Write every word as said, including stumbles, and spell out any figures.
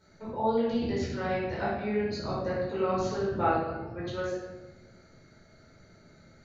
I've already described the appearance of that colossal bulk, which was